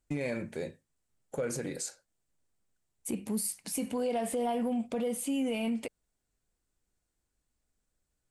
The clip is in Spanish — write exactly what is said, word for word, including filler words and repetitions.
Siguiente, ¿cuál sería esa? Si, pus- si pudiera ser algún presidente,